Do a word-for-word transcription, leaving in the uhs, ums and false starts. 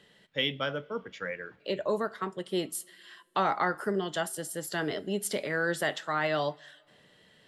paid by the perpetrator. It overcomplicates our, our criminal justice system. It leads to errors at trial.